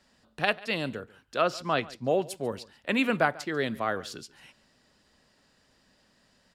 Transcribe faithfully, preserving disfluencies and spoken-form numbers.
pet dander, dust mites, mold spores, and even bacteria and viruses.